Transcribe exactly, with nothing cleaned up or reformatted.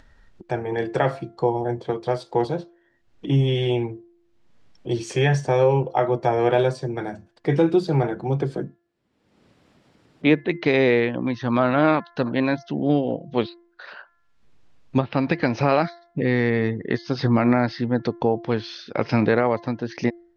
también el tráfico, entre otras cosas. Y, y sí, ha estado agotadora la semana. ¿Qué tal tu semana? ¿Cómo te fue? Fíjate que mi semana también estuvo pues bastante cansada. Eh, esta semana sí me tocó pues atender a bastantes clientes.